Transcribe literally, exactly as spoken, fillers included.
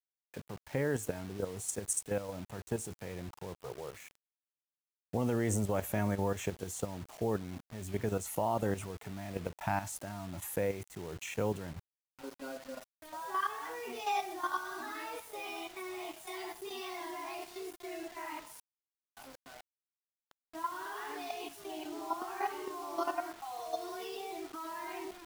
It prepares them to be able to sit still and participate in corporate worship. One of the reasons why family worship is so important is because as fathers, we're commanded to pass down the faith to our children.